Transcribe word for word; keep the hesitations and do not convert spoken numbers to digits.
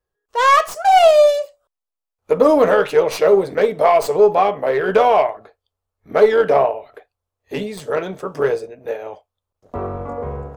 That's me! The Boo and Hercule show is made possible by Mayor Dog. Mayor Dog. He's running for president now.